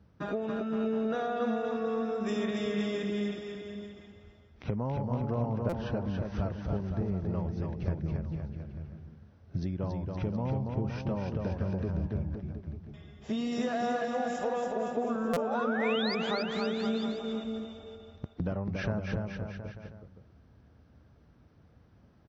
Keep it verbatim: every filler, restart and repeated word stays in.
که ما آن را در شبی فرخنده نازل کردیم، زیرا که ما هشدار دهنده بودیم. فیها یفرق کل امر حکیم، در آن شب